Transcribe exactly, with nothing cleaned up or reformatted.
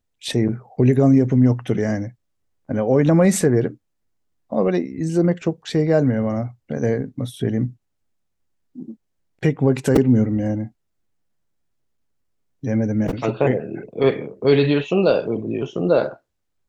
şey holigan yapım yoktur yani. Hani oynamayı severim ama böyle izlemek çok şey gelmiyor bana. Böyle nasıl söyleyeyim? Pek vakit ayırmıyorum yani. Bilemedim yani çok Kanka, bir ö- öyle diyorsun da öyle diyorsun da